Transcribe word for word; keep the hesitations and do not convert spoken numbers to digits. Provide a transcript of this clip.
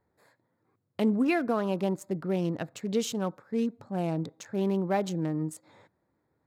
And we are going against the grain of traditional pre-planned training regimens